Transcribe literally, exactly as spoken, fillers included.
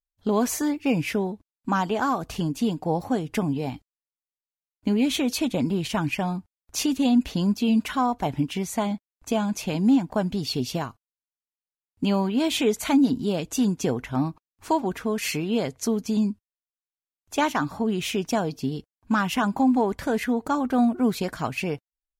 罗斯认输，马里奥挺进国会众院。纽约市确诊率上升，七天平均超 百分之三， 将全面关闭学校。纽约市餐饮业近九成付不出十月租金。家长呼吁市教育局马上公布特殊高中入学考试